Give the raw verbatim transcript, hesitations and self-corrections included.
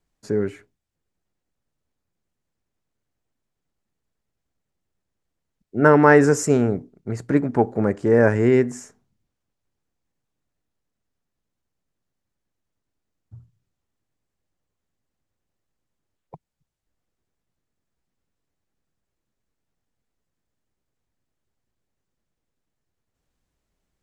Você hoje. Não, mas assim, me explica um pouco como é que é a redes.